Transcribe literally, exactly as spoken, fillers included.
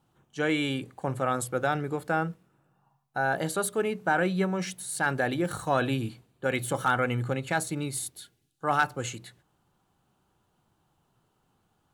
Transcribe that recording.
جایی کنفرانس بدن میگفتن احساس کنید برای یه مشت صندلی خالی دارید سخنرانی میکنید، کسی نیست، راحت باشید.